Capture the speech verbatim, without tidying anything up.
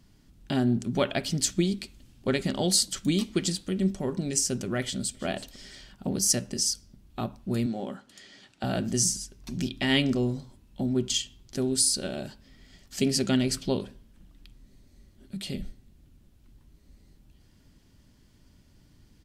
And what I can tweak, what I can also tweak, which is pretty important, is the direction spread. I would set this up way more. Uh, this is the angle on which those uh, things are gonna explode. Okay.